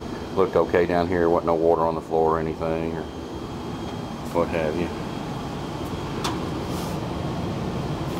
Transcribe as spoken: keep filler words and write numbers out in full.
looked okay down here. Wasn't no water on the floor or anything or what have you.